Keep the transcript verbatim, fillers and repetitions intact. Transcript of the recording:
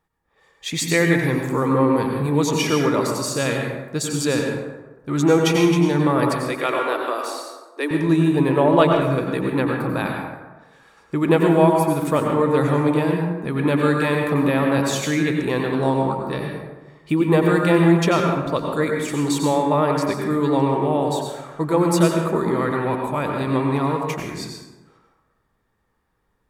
She stared at him for a moment, and he wasn't sure what else to say. This was it. There was no changing their minds if they got on that bus. They would leave, and in all likelihood, they would never come back. They would never walk through the front door of their home again. They would never again come down that street at the end of a long workday. He would never again reach up and pluck grapes from the small vines that grew along the walls, or go inside the courtyard and walk quietly among the olive trees.